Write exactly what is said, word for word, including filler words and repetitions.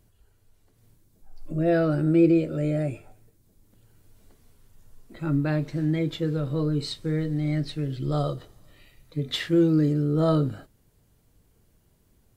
Well, immediately I come back to the nature of the Holy Spirit, and the answer is love. To truly love